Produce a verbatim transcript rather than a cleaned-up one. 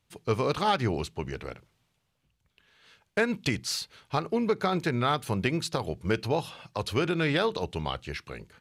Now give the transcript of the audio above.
über das Radio ausprobiert werden. Entits han Unbekannte naht von Dings darauf Mittwoch, als würde ne Geldautomat gesprengt.